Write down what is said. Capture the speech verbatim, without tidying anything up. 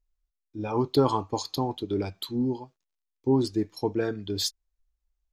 La hauteur importante de la tour pose des problèmes de stabilité.